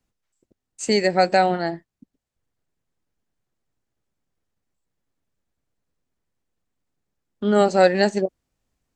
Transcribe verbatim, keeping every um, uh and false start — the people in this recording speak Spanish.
Sí, te falta una. No, Sabrina sí.